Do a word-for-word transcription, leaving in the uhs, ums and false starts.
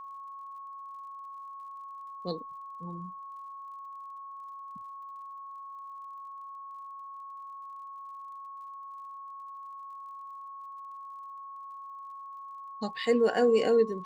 يلا. مم. طب حلو قوي قوي ده.